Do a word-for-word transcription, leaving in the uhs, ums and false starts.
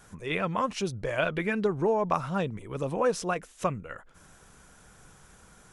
The monstrous bear began to roar behind me with a voice like thunder.